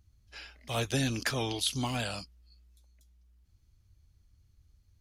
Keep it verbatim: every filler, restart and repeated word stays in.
By then Coles Myer